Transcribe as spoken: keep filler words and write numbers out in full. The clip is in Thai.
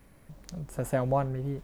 แซลมอนไหมพี่